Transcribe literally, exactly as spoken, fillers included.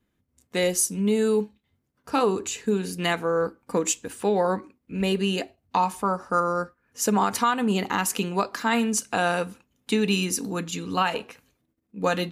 this new coach who's never coached before, maybe offer her some autonomy in asking, what kinds of duties would you like? What did